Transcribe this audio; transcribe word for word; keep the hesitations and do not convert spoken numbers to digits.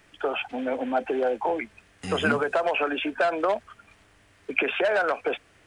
en, en materia de COVID. Entonces uh-huh. lo que estamos solicitando es que se hagan los